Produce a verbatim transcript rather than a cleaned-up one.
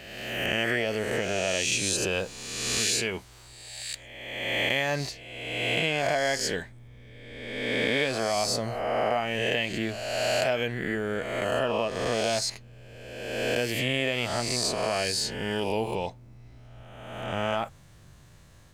every other that I used to pursue. And Hyrexer. You guys are awesome. Brian, thank you. Kevin, you're incredible at the desk. Because if you need any hunting supplies, you're local. Uh,